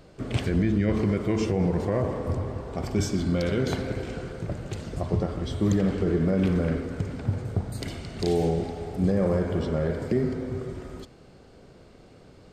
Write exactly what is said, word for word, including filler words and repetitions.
Εμείς νιώθουμε τόσο όμορφα αυτές τις μέρες, από τα Χριστούγεννα περιμένουμε το νέο έτος να έρθει.